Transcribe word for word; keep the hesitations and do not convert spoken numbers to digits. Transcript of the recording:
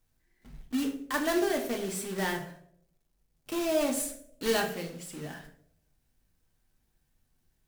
Y hablando de felicidad, ¿qué es la felicidad?